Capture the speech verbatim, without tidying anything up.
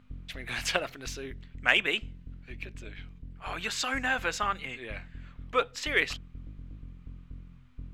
Do you mean going to turn up in a suit? Maybe. He could do. Oh, you're so nervous, aren't you? Yeah. But seriously.